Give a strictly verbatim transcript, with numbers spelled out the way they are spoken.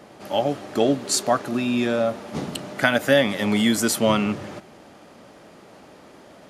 all gold sparkly uh, kind of thing, and we use this one